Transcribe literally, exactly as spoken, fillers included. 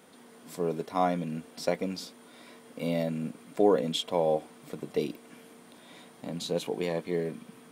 for the time in seconds, and four inch tall for the date. And so that's what we have here.